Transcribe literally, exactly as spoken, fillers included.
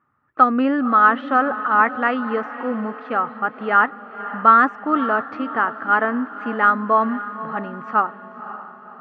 Tamil marshal आर्टलाई यसको मुख्य हतियार बाँसको लठ्ठीका कारण सिलाम्बम भनिन्छ।